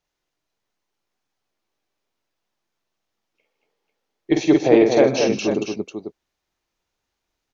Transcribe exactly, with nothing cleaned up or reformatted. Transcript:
If you pay attention to the